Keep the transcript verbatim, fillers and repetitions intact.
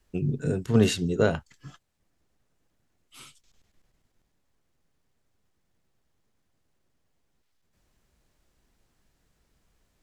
음, 분이십니다.